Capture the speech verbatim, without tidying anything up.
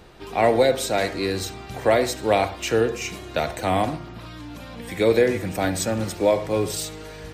Our website is christ rock church dot com. If you go there, you can find sermons, blog posts,